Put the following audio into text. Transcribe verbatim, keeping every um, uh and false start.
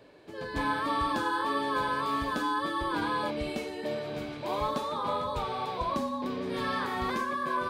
Love you all night.